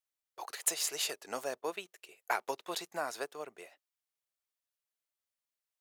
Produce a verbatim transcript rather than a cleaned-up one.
Pokud chceš slyšet nové povídky a podpořit nás ve tvorbě,